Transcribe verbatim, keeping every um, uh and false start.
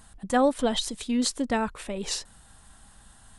A dull flush suffused the dark face.